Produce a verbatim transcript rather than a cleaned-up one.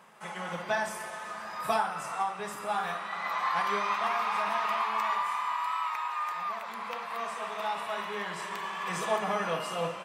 You're the best fans on this planet, and you're miles ahead of everyone else. And what you've done for us over the last five years is unheard of. So.